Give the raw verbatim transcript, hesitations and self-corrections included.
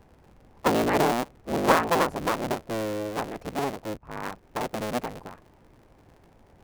เอาง่ายๆเลยมึงว่างก็มาสมัครเดี๋ยวกูวันอาทิตย์นี้เดี๋ยวกูพาไปไปดูด้วยกันดีกว่า